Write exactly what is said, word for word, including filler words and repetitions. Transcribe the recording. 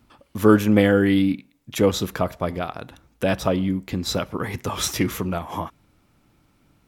Virgin Mary, Joseph cucked by God. That's how you can separate those two from now on.